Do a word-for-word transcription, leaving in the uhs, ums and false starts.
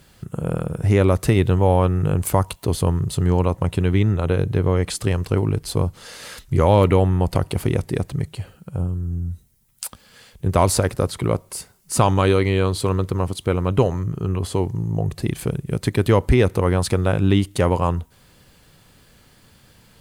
eh, hela tiden var en, en faktor som, som gjorde att man kunde vinna. Det, det var extremt roligt. Så ja, de och tacka för jätte, jättemycket. Um, det är inte alls säkert att det skulle varit samma Jörgen Jönsson om inte man fått spela med dem under så lång tid. För jag tycker att jag och Peter var ganska lika varann.